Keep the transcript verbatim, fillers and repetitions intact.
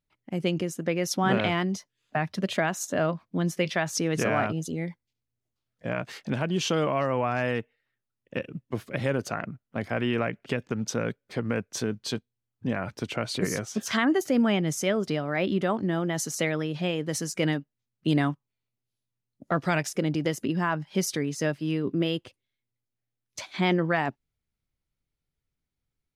I think is the biggest one. Yeah. And back to the trust. So once they trust you, it's yeah. a lot easier. Yeah. And how do you show R O I ahead of time? Like, how do you like get them to commit to, to, yeah, to trust you, I guess? It's kind of the same way in a sales deal, right? You don't know necessarily, hey, this is going to, you know, our product's going to do this, but you have history. So if you make ten reps